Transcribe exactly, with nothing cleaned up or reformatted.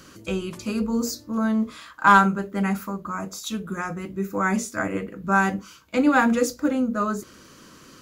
a tablespoon, um, but then I forgot to grab it before I started. But anyway, I'm just putting those